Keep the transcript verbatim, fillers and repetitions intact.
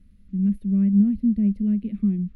and must ride night and day till I get home.